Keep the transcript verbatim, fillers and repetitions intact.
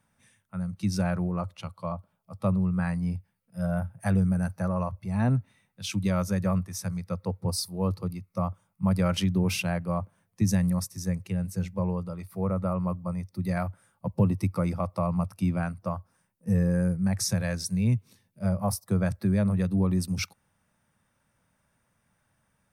hanem kizárólag csak a, a tanulmányi előmenetel alapján, és ugye az egy antiszemita toposz volt, hogy itt a magyar zsidóság a tizennyolc-tizenkilences baloldali forradalmakban itt ugye a, a politikai hatalmat kívánta ö, megszerezni, ö, azt követően, hogy a dualizmus